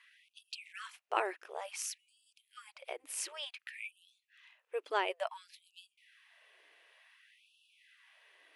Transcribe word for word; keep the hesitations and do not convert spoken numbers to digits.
and the rough bark lies smooth wood and sweet kernel," replied the old woman.